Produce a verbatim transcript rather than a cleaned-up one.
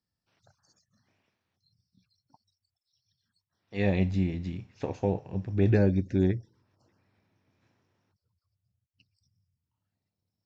Iya, edgy, edgy. Sok-sok apa beda gitu ya.